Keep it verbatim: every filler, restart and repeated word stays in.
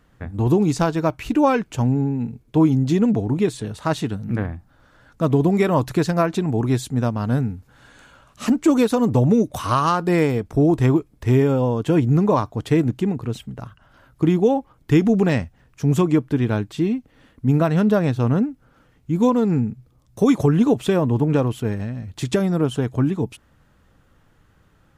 네. 노동이사제가 필요할 정도인지는 모르겠어요. 사실은. 네. 그러니까 노동계는 어떻게 생각할지는 모르겠습니다만은 한쪽에서는 너무 과대 보호되어져 있는 것 같고 제 느낌은 그렇습니다. 그리고 대부분의 중소기업들이랄지 민간 현장에서는 이거는 거의 권리가 없어요. 노동자로서의 직장인으로서의 권리가 없어요.